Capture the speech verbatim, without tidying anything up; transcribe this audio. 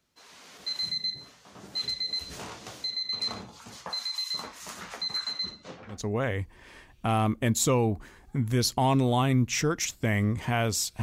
That's a way. Um, and so this online church thing has